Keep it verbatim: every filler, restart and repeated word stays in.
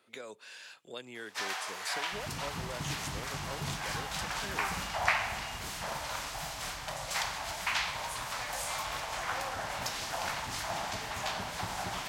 ago, one year ago today. So what are the lessons learned and always better to clarity?